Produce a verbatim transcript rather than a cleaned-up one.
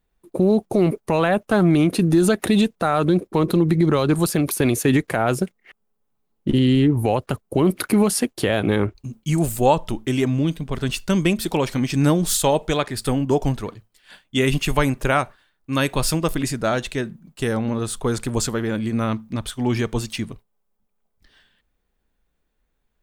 ficou completamente desacreditado, enquanto no Big Brother você não precisa nem sair de casa e vota quanto que você quer, né? E o voto, ele é muito importante também psicologicamente, não só pela questão do controle. E aí a gente vai entrar na equação da felicidade, que é, que é uma das coisas que você vai ver ali na, na psicologia positiva.